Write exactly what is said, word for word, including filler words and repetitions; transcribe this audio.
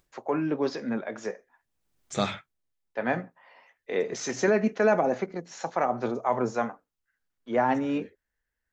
في كل جزء من الأجزاء. صح. تمام. السلسلة دي بتلعب على فكرة السفر عبر عبر الزمن. يعني